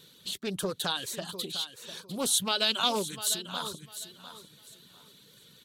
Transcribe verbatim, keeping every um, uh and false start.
Ich bin total fertig. Muss mal ein Auge zumachen.